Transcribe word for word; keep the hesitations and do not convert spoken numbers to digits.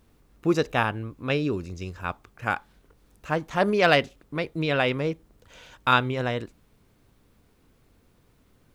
ผู้จัดการไม่อยู่จริงๆครับถ้าถ้าถ้ามีอะไรไม่มีอะไรไม่อ่ามีอะไร